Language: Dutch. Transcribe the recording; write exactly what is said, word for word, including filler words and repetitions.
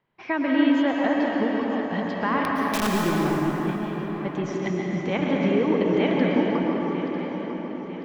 Gaan we lezen uit het boek Het paard van de jongen. Het is een derde deel, een derde boek